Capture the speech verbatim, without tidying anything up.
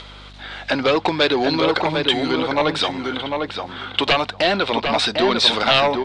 En welkom bij de wonderlijke avonturen van Alexander. Tot aan het einde van het Macedonische verhaal